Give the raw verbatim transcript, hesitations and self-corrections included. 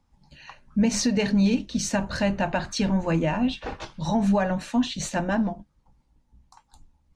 Mais ce dernier, qui s'apprête à partir en voyage, renvoie l'enfant chez sa maman.